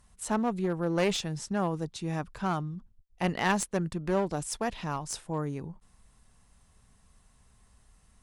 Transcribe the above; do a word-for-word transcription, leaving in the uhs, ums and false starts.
Some of your relations know that you have come and ask them to build a sweat house for you.